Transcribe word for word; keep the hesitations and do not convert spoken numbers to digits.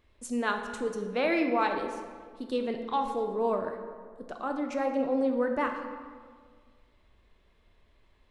His mouth to its very widest, he gave an awful roar, but the other dragon only roared back.